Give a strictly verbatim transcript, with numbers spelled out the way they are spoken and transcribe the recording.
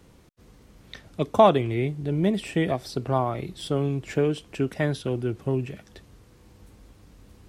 Accordingly, the Ministry of Supply soon chose to cancel the project.